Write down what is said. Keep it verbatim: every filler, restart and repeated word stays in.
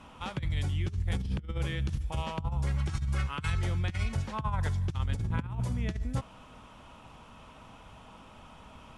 And you can shoot it fall. I'm your main target. Come and help me ignore.